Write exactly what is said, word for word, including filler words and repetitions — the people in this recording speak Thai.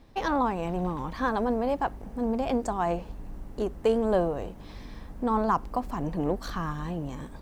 ไม่อร่อยอะดิหมอทานแล้วมันไม่ได้แบบมันไม่ได้ enjoy eating เลยนอนหลับก็ฝันถึงลูกค้าอย่างเงี้ย